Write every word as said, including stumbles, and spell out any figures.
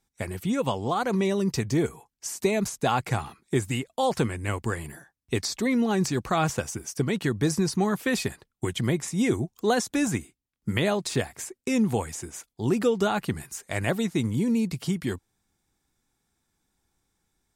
And if you have a lot of mailing to do, Stamps dot com is the ultimate no-brainer. It streamlines your processes to make your business more efficient, which makes you less busy. Mail checks, invoices, legal documents, and everything you need to keep your